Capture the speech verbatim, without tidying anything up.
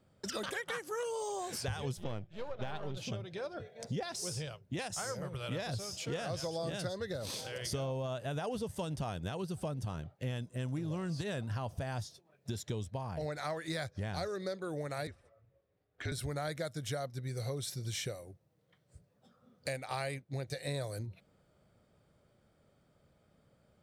Let's go Cake Cake Rules. That was fun. You and that I were on the show together. Yes. With him. Yes. I remember that yes. episode. Sure. Yes. That was a long yes. time ago. So uh, that was a fun time. That was a fun time. And and we learned then how fast this goes by. Oh, an hour. Yeah. yeah. I remember when I, because when I got the job to be the host of the show, and I went to Alan,